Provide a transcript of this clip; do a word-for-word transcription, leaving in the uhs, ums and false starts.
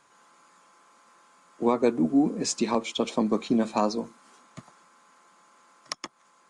Ouagadougou ist die Hauptstadt von Burkina Faso.